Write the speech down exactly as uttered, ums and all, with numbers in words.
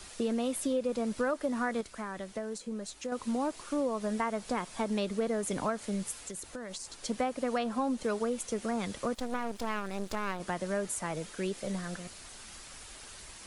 The emaciated and broken-hearted crowd of those whom a stroke more cruel than that of death had made widows and orphans dispersed, to beg their way home through a wasted land, or to lie down and die by the roadside of grief and hunger.